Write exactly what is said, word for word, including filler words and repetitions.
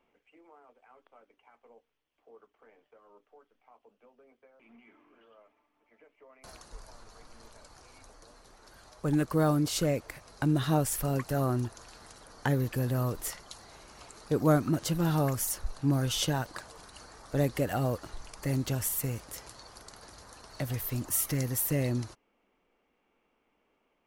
A few miles outside the capital, Port-au-Prince. There are reports of toppled buildings there. News. Uh, if you're just joining us, we'll find the breaking news at when the ground shake and the house fall down, I wriggled out. It weren't much of a house, more a shack, but I'd get out, then just sit. Everything stay the same.